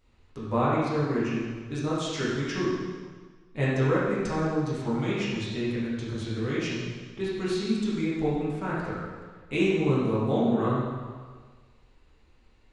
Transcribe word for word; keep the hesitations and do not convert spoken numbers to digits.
The bodies are rigid is not strictly true, and directly tidal deformation is taken into consideration, it is perceived to be a potent factor, able in the long run